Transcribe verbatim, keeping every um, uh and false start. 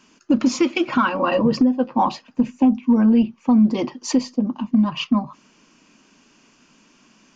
The Pacific Highway was never part of the federally funded system of national